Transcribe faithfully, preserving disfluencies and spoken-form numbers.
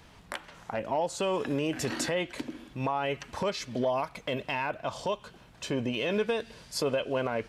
I also need to take my push block and add a hook to the end of it so that when I